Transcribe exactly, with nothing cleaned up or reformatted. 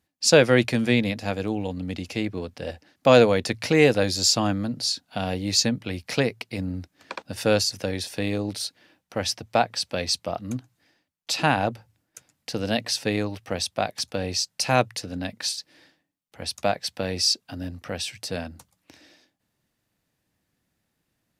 So very convenient to have it all on the MIDI keyboard there. By the way, to clear those assignments, uh, you simply click in the first of those fields, press the backspace button, tab to the next field, press backspace, tab to the next, press backspace, and then press return.